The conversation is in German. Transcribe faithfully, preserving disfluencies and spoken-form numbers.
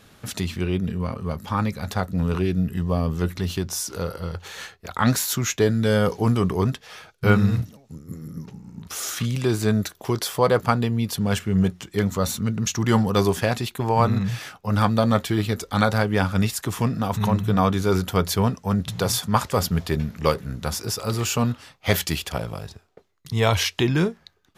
Wir reden über, über Panikattacken, wir reden über wirklich jetzt äh, ja, Angstzustände und, und, und. Mhm. Ähm, viele sind kurz vor der Pandemie zum Beispiel mit irgendwas, mit einem Studium oder so fertig geworden mhm. und haben dann natürlich jetzt anderthalb Jahre nichts gefunden aufgrund mhm. genau dieser Situation. Und das macht was mit den Leuten. Das ist also schon heftig teilweise. Ja, Stille